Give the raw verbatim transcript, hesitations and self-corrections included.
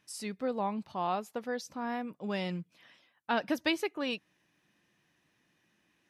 super long pause the first time when, uh, because basically